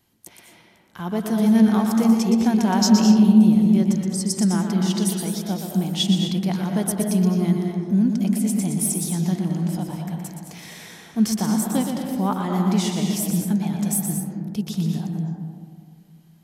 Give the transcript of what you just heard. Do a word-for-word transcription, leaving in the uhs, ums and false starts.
Arbeiterinnen auf den Teeplantagen in Indien wird systematisch das Recht auf menschenwürdige Arbeitsbedingungen und existenzsichernder Lohn verweigert. Und das trifft vor allem die Schwächsten am härtesten, die Kinder.